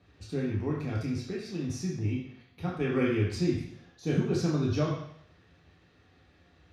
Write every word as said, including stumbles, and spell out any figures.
Australian Broadcasting, especially in Sydney, cut their radio teeth. So who are some of the job